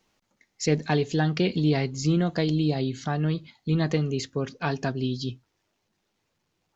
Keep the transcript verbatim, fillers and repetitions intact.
Sed aliflanke lia edzino kaj liaj infanoj lin atendis por altabliĝi.